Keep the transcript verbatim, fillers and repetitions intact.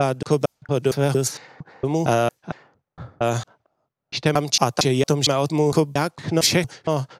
tomu a čtem čat, že je tom, že od mu jak no všechno